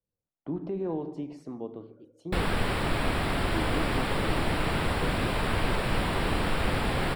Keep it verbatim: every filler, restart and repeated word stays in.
Дүүтэйгээ уулзъя гэсэн бодвол эцсийн